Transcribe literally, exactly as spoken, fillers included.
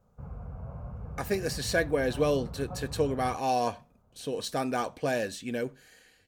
I think that's a segue as well to, to talk about our sort of standout players. You know,